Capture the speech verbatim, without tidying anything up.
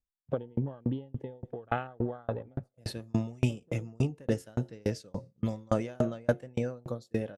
por el mismo ambiente o por agua, además. Eso es muy, es muy interesante eso. No, no había, no había tenido en consideración